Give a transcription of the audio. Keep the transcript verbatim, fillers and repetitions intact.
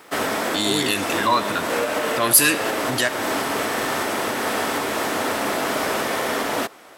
y Uy. entre otras. Entonces, ya